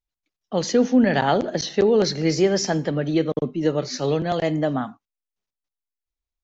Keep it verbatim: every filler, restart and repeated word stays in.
El seu funeral es féu a l'església de Santa Maria del Pi de Barcelona l'endemà.